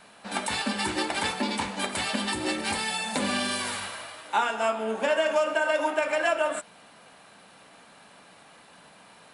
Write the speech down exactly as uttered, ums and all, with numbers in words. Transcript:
A las mujeres gordas les gusta que le abran